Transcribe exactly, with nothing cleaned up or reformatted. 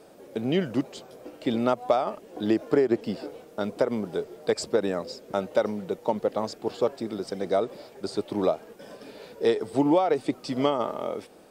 Nul doute qu'il n'a pas les prérequis en termes d'expérience, en termes de compétences pour sortir le Sénégal de ce trou-là. Et vouloir effectivement